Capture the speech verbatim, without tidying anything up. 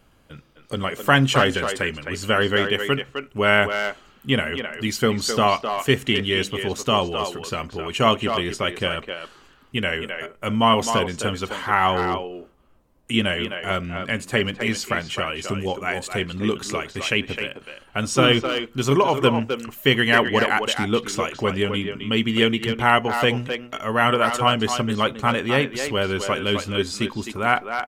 and like franchise entertainment was very, very different, where, you know, these films start fifteen years before Star Wars, for example, which arguably is like a, you know, a milestone in terms of how, you know, um, entertainment is franchised and what that entertainment looks like, the shape of it. And so there's a lot of them figuring out what it actually looks like, when the only, maybe the only comparable thing around at that time is something like Planet of the Apes, where there's like loads and loads of sequels to that.